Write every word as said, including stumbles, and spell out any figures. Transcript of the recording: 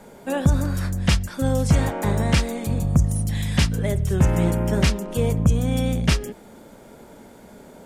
Girl, close your eyes, let the rhythm get in.